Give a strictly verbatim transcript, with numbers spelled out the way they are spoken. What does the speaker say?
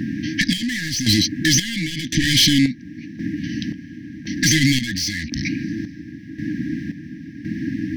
Let me ask you this. Is there another question? Is there another example?